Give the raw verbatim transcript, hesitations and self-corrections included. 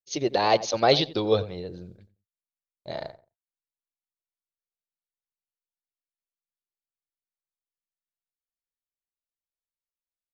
Agressividade, são mais de dor mesmo. É.